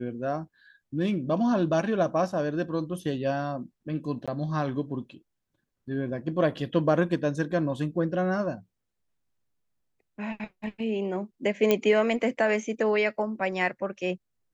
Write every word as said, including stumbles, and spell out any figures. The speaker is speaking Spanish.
¿verdad? Ven, vamos al barrio La Paz a ver de pronto si allá encontramos algo, porque de verdad que por aquí estos barrios que están cerca no se encuentra nada. Ay, no, definitivamente esta vez sí te voy a acompañar porque